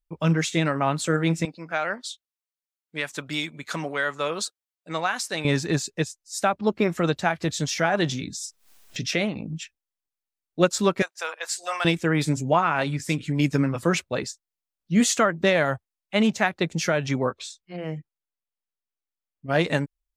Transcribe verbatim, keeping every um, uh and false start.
understand our non-serving thinking patterns. We have to be become aware of those. And the last thing is, is, is stop looking for the tactics and strategies to change. Let's look at the, let's eliminate the reasons why you think you need them in the first place. You start there, any tactic and strategy works. Mm. Right? And